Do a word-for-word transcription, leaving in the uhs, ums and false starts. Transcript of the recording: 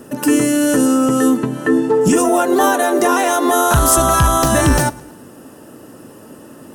You, you want more than diamond. I'm so glad.